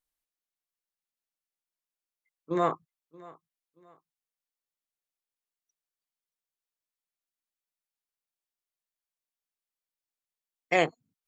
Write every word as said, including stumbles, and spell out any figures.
Ma eh.